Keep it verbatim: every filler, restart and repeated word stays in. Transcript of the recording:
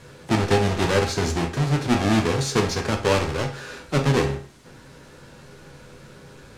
i no tenen diverses dites atribuïdes sense cap ordre aparent.